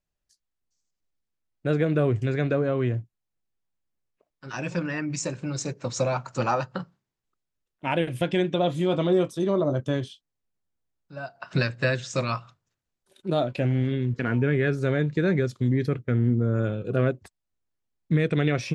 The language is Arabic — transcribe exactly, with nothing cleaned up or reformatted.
ناس جامده قوي، ناس جامده قوي قوي يعني. انا عارفها من ايام بيس ألفين وستة بصراحه، كنت بلعبها. عارف، فاكر انت بقى فيفا تمانية وتسعين ولا ما لعبتهاش؟ لا ما لعبتهاش بصراحه. لا، كان كان عندنا جهاز زمان كده، جهاز كمبيوتر، كان آه، رامات مية وتمنية وعشرين